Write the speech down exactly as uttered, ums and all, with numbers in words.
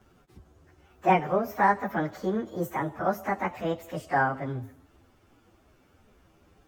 Der Großvater von Kim ist an Prostatakrebs gestorben.